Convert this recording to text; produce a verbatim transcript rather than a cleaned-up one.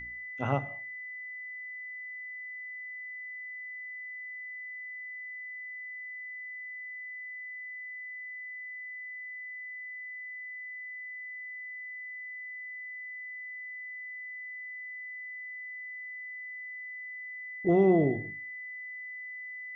Ajá. Uh,